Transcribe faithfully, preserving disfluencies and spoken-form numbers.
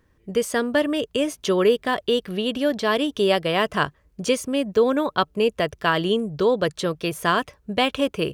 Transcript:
दिसंबर में इस जोड़े का एक वीडियो जारी किया गया था जिसमें दोनों अपने तत्कालीन दो बच्चों के साथ बैठे थे।